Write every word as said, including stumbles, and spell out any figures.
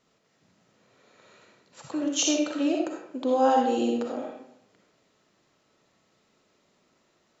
включи клип дуа липа